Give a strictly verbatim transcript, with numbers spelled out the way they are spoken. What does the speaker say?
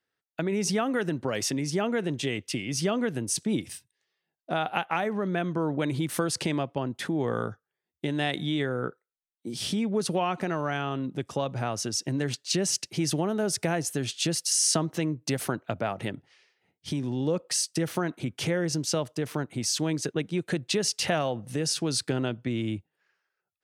I mean, he's younger than Bryson. He's younger than J T. He's younger than Spieth. Uh, I, I remember when he first came up on tour in that year, he was walking around the clubhouses, and there's just, he's one of those guys, there's just something different about him. He looks different. He carries himself different. He swings it. Like, you could just tell this was going to be